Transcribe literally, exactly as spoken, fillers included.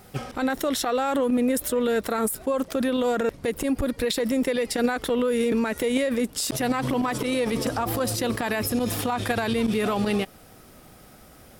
Anatol Șalaru, ministrul transporturilor. Pe timpuri, președintele Cenaclului Mateievici, Cenaclu Mateievici a fost cel care a ținut flacăra limbii române.